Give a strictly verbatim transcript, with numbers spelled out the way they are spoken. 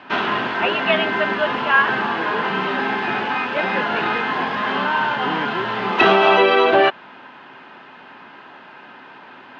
Are you getting some good shots? Interesting.